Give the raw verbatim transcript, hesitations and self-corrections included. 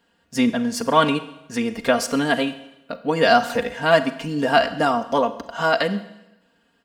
زي الأمن سبراني، زي الذكاء الاصطناعي وإلى آخره. هذه كلها لها طلب هائل